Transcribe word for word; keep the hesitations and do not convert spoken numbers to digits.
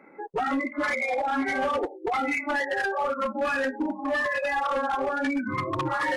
One me crazy, one me low, one me crazy, all the boy, and two crazy, all I want you.